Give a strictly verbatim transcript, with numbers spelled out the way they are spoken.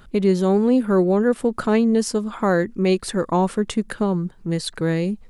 It is only her wonderful kindness of heart makes her offer to come, Miss Grey.